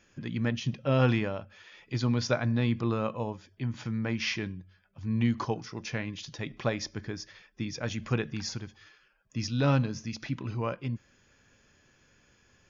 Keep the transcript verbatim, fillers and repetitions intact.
that you mentioned earlier is almost that enabler of information, of new cultural change to take place, because these, as you put it, these sort of these learners, these people who are in